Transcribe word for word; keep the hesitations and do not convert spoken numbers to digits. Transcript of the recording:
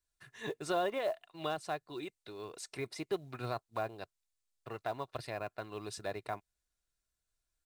Soalnya masaku itu skripsi itu berat banget, terutama persyaratan lulus dari kampus.